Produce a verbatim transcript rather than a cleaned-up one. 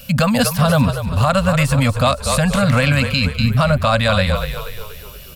ఈ గమ్యస్థానం భారతదేశం యొక్క సెంట్రల్ రైల్వేకి ప్రధాన కార్యాలయం.